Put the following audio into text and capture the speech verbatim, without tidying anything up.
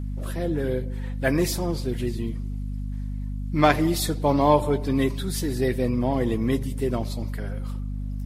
Après le, la naissance de Jésus, Marie cependant retenait tous ces événements et les méditait dans son cœur.